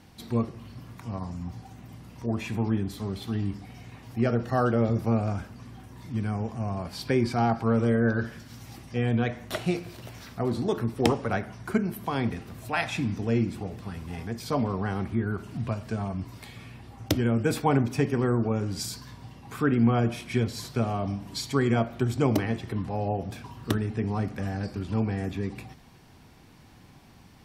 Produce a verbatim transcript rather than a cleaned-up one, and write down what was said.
This book um, for chivalry and sorcery. The other part of, uh, you know, uh, space opera there. And I can't, I was looking for it, but I couldn't find it. The Flashing Blades role-playing game. It's somewhere around here, but, um, you know, this one in particular was pretty much just um, straight up, there's no magic involved or anything like that. There's no magic.